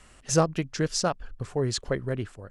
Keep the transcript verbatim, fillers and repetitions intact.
his object drifts up before he's quite ready for it.